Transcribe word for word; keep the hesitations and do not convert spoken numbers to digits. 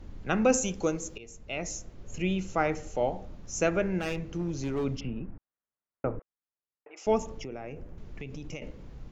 Number sequence is S three five four seven nine two zero G, twenty-fourth July twenty ten.